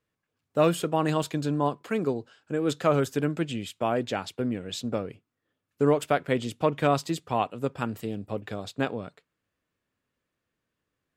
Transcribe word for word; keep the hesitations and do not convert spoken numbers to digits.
The hosts were Barney Hoskins and Mark Pringle, and it was co-hosted and produced by Jasper Murison Bowie. The Rocks Back Pages podcast is part of the Pantheon Podcast Network.